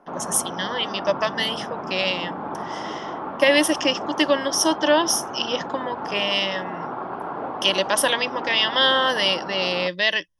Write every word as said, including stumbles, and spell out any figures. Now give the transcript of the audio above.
Cosas así, ¿no? Y mi papá me dijo que que hay veces que discute con nosotros y es como que que le pasa lo mismo que a mi mamá, de de ver